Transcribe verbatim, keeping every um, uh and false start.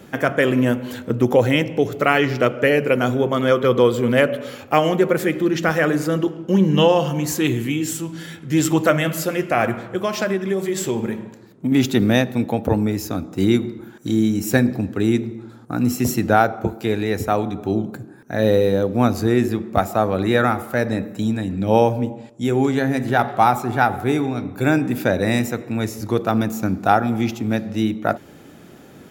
a capelinha do Corrente, por trás da pedra, na rua Manuel Teodósio Neto, aonde a prefeitura está realizando um enorme serviço de esgotamento sanitário. Eu gostaria de lhe ouvir sobre. Investimento, um compromisso antigo e sendo cumprido, uma necessidade porque ali é saúde pública. É, algumas vezes eu passava ali, era uma fedentina enorme, e hoje a gente já passa, já vê uma grande diferença com esse esgotamento sanitário, um investimento de